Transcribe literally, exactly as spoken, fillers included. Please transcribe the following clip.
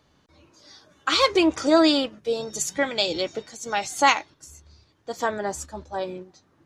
I have been clearly being discriminated because of my sex, the feminist complained.